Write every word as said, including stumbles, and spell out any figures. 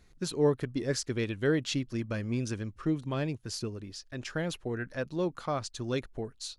This ore could be excavated very cheaply by means of improved mining facilities and transported at low cost to lake ports.